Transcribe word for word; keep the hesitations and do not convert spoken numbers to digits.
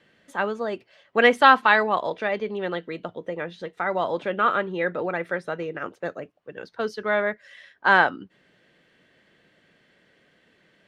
I was like, when I saw Firewall Ultra, I didn't even like read the whole thing. I was just like, Firewall Ultra, not on here, but when I first saw the announcement, like when it was posted, wherever, um,